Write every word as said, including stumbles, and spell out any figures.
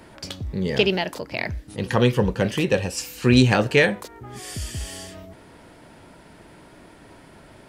yeah. getting medical care. And coming from a country that has free healthcare,